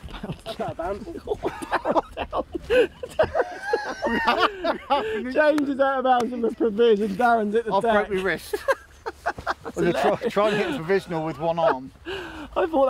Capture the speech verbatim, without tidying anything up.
Shut down. James is out of bounds with the provision. Darren's at the I've deck. I've broke my wrist. Well, try, trying to get the provisional with one arm. I thought